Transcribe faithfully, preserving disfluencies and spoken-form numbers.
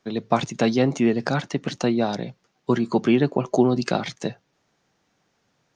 Le parti taglienti delle carte per tagliare o ricoprire qualcuno di carte.